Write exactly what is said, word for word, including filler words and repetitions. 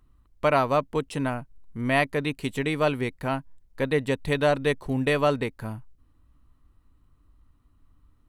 ਭਰਾਵਾ ਪੁੱਛ ਨਾ, ਮੈਂ ਕਦੀ ਖਿਚੜੀ ਵੱਲ ਵੇਖਾਂ, ਕਦੇ ਜਥੇਦਾਰ ਦੇ ਖੂੰਡੇ ਵੱਲ ਦੇਖਾਂ.